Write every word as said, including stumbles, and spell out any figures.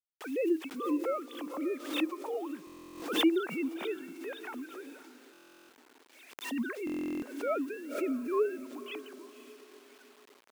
Landet til Mølgaard, som kunne se på gårdene, og senere hen til deres gamle forældre. Senere hen er Nørled gennem noget af en rutsjetur.